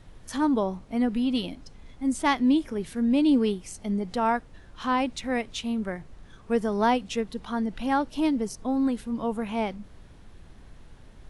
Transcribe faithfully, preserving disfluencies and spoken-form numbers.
humble and obedient, and sat meekly for many weeks in the dark, high turret chamber, where the light dripped upon the pale canvas only from overhead.